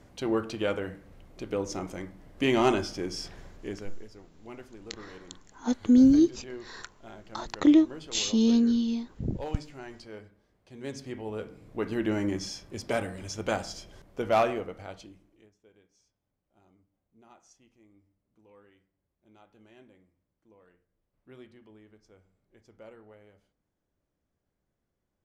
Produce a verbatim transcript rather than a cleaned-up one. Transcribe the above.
to work together to build something. Being honest is is a is a wonderfully liberating. Отменить отключение. Always trying to convince people that what you're doing is is better and is the best. The value of Apache is that it's um, not seeking glory and not demanding glory. Really do believe it's a it's a better way of